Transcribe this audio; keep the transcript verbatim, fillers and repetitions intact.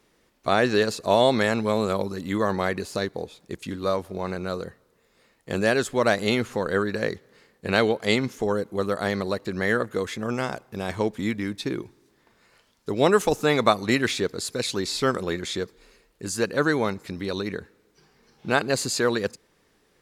By this, all men will know that you are my disciples, if you love one another. And that is what I aim for every day. And I will aim for it whether I am elected mayor of Goshen or not. And I hope you do too. The wonderful thing about leadership, especially servant leadership, is that everyone can be a leader. Not necessarily at